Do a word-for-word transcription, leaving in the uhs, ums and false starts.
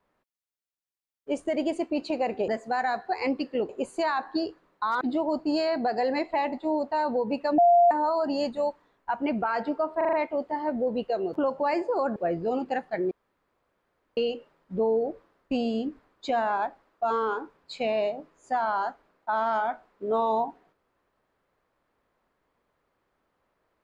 इस तरीके से पीछे करके दस बार आपको एंटी क्लॉक। इससे आपकी आंख जो होती है, बगल में फैट जो होता है वो भी कम होता है और ये जो अपने बाजू का फैट होता है वो भी कम होता है। क्लॉकवाइज और वाइज दोनों तरफ करने। एक, दो, तीन, चार, पाँच, छः, सात, आठ, नौ,